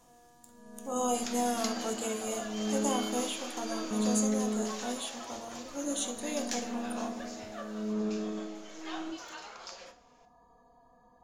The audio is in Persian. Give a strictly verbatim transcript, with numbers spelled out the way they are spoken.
وای نه با گریه پدر خواهش میکنم اجازه نده خواهش میکنم داداشی تو یه کاری بکن.